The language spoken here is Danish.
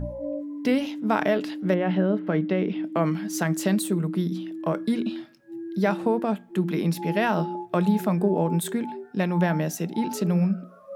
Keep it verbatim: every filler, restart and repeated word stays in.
Det var alt, hvad jeg havde for i dag om sankthanspsykologi og ild. Jeg håber, du blev inspireret, og lige for en god ordens skyld, lad nu være med at sætte ild til nogen